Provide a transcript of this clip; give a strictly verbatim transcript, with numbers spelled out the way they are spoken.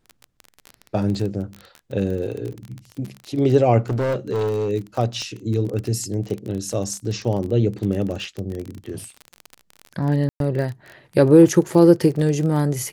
Bence de. Ee, Kim bilir arkada e, kaç yıl ötesinin teknolojisi aslında şu anda yapılmaya başlanıyor gibi diyorsun. Aynen öyle. Ya böyle çok fazla teknoloji mühendisi